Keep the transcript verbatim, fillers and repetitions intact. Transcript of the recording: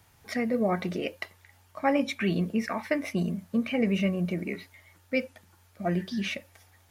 Outside the Watergate, College Green is often seen in television interviews with politicians.